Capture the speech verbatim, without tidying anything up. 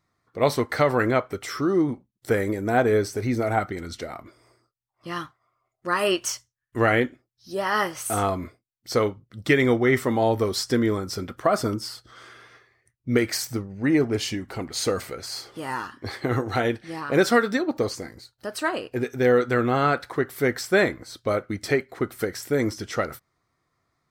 but also covering up the true thing, and that is that he's not happy in his job. Yeah. Right. Right? Yes. Um. So getting away from all those stimulants and depressants makes the real issue come to surface. Yeah. Right? Yeah. And it's hard to deal with those things. That's right. They're they're not quick fix things, but we take quick fix things to try to